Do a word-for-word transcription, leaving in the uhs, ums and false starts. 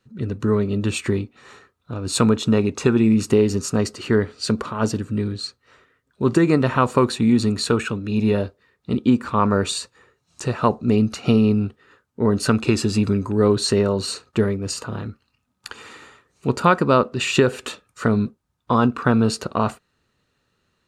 in the brewing industry. Uh, there's so much negativity these days. It's nice to hear some positive news. We'll dig into how folks are using social media and e-commerce to help maintain, or in some cases even grow, sales during this time. We'll talk about the shift from on-premise to off